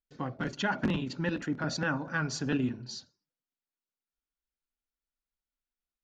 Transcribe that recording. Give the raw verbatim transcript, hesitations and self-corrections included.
by both Japanese military personnel and civilians.